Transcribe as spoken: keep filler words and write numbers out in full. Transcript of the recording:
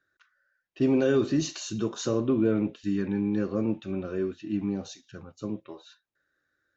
Timenɣiwt-is tesduqqes-aɣ-d ugar n tedyanin-nniḍen n tmenɣiwt imi seg tama d tameṭṭut.